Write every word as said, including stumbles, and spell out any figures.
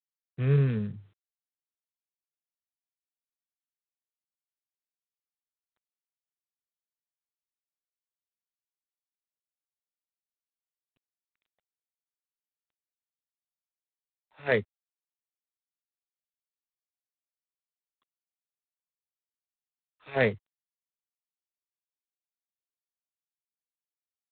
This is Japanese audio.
うん。はい。はい。